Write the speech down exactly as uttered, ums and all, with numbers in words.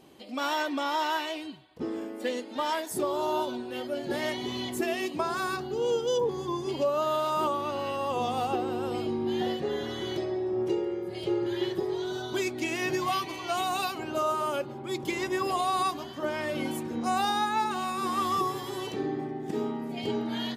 Take my mind, take my soul, never let me take my ooh, oh. We give you all the glory, Lord. We give you all the praise. Oh.